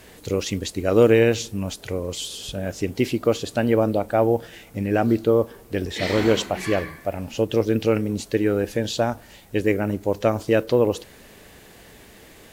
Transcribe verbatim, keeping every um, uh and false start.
Nuestros investigadores, nuestros eh, científicos se están llevando a cabo en el ámbito del desarrollo espacial. Para nosotros, dentro del Ministerio de Defensa, es de gran importancia todos los